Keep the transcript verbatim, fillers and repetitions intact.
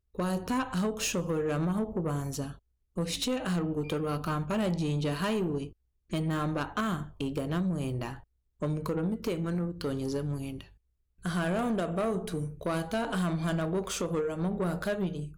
kwata ahokushohoreramu ahokubanza oshike aha ruguuto rwa Kampala Jinja Highway enamba A igana mwenda omu kilomita emwe n'obutonyeze mwenda. Aha roundabout kwata aha muhana gw'okushohoreramu gwa kabiri